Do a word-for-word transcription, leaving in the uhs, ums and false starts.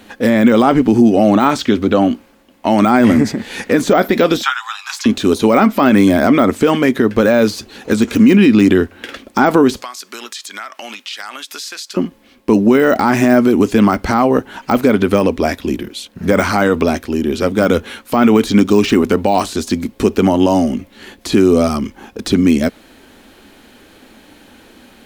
And there are a lot of people who own Oscars but don't own islands. And so I think others started really listening to it. So what I'm finding, I'm not a filmmaker, but as as a community leader, I have a responsibility to not only challenge the system, but where I have it within my power, I've got to develop black leaders. I've got to hire black leaders. I've got to find a way to negotiate with their bosses to put them on loan to um, to me.